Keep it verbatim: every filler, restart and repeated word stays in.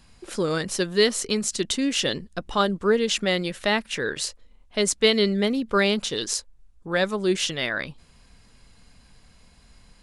influence of this institution upon British manufactures has been in many branches revolutionary.